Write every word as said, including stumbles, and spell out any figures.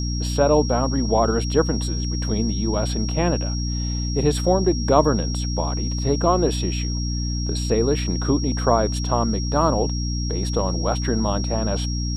settle boundary waters differences between the U S and Canada. It has formed a governance body to take on this issue. The Salish and Kootenai Tribes' Tom McDonald, based on western Montana's